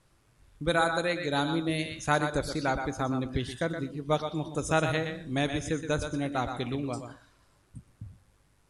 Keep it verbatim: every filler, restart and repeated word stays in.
बिरादर गिरामी ने सारी तफसील आपके सामने पेश कर दी कि वक्त मुख्तसर है, मैं भी सिर्फ दस मिनट आपके लूँगा।